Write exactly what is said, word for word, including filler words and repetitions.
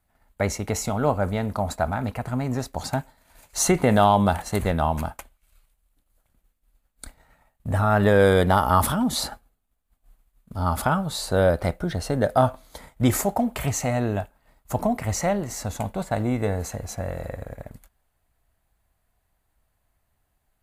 bien, ces questions-là reviennent constamment, mais quatre-vingt-dix pour cent, c'est énorme, c'est énorme. Dans le, dans, en France, en France, euh, t'as un peu, j'essaie de... Ah, les faucons crécelles. Faucons crécelles, ce sont tous allés... De, c'est, c'est,